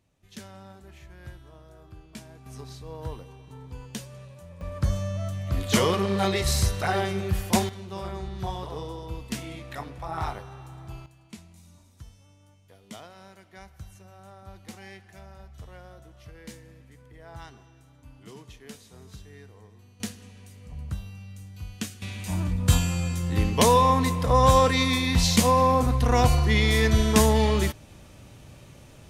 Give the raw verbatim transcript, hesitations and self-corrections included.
Mezzo sole, il giornalista in fondo è un modo di campare, e alla ragazza greca traducevi piano, luci e San Siro. Gli imbonitori sono troppi e non li